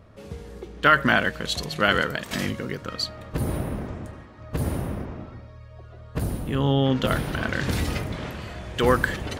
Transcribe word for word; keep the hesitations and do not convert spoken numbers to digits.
Dark matter crystals. Right, right, right. I need to go get those. The old dark matter. Dork.